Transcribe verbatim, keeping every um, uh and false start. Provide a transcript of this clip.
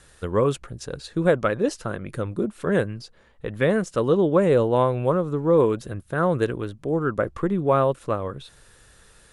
The Rose Princess, who had by this time become good friends, advanced a little way along one of the roads and found that it was bordered by pretty wild flowers.